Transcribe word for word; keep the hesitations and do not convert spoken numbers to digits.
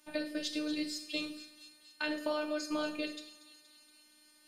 festival is spring and farmers market.